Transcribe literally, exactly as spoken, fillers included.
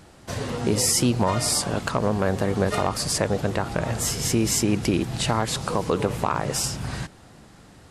is C MOS, a complementary metal oxide semiconductor, and C C D, charge coupled device.